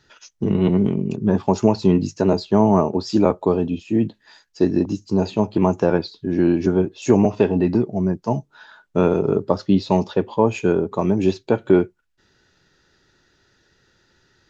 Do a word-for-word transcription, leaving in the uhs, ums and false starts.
Hum, mais franchement, c'est une destination, euh, aussi la Corée du Sud, c'est des destinations qui m'intéressent. Je, je vais sûrement faire les deux en même temps, euh, parce qu'ils sont très proches, euh, quand même. J'espère que